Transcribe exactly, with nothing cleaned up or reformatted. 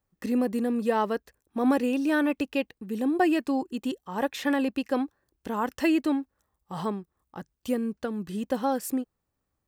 अग्रिमदिनं यावत् मम रेल्यानटिकेट् विलम्बयतु इति आरक्षणलिपिकं प्रार्थयितुम् अहम् अत्यन्तं भीतः अस्मि।